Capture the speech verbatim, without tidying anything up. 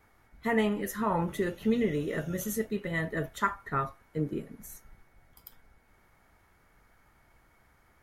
Henning is home to a community of Mississippi Band of Choctaw Indians.